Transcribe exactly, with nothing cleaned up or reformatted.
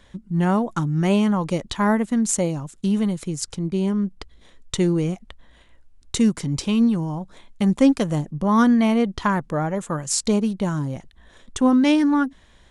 No, a man will get tired of himself, even if he's condemned to it, to continual, and think of that blonde-netted typewriter for a steady diet. To a man like